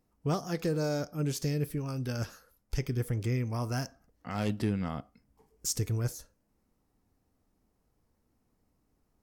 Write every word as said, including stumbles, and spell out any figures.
Well, I could uh, understand if you wanted to pick a different game. While that... I do not. Sticking with?